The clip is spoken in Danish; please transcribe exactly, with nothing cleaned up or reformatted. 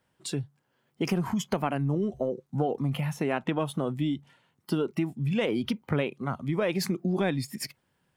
til. Jeg kan da huske, der var der nogle år, hvor min kæreste og jeg, det var sådan noget, vi, du ved, det, vi lagde ikke planer. Vi var ikke sådan urealistiske.